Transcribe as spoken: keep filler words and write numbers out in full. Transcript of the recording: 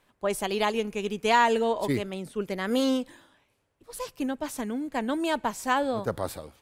Puede salir alguien que grite algo o sí. que me insulten a mí. ¿Vos sabés que no pasa nunca? ¿No me ha pasado? No te ha pasado.